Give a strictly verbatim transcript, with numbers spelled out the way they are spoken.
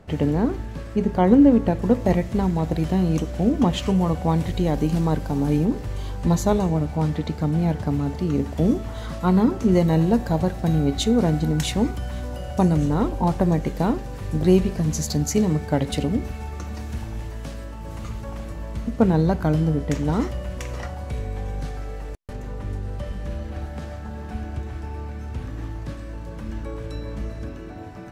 விட்டுடுங்க. இது கலந்து விட்டால் கூட பெரட்டினா மாதிரி தான் இருக்கும். மஷ்ரூமோட குவான்டிட்டி அதிகமாக இருக்க மாதிரியும் மசாலாவோட குவான்டிட்டி கம்மியாக இருக்க மாதிரி இருக்கும். ஆனால் இதை நல்லா கவர் பண்ணி வச்சு ஒரு அஞ்சு நிமிஷம் பண்ணோம்னா ஆட்டோமேட்டிக்காக கிரேவி கன்சிஸ்டன்சி நமக்கு கிடச்சிரும். இப்போ நல்லா கலந்து விட்டுடலாம்.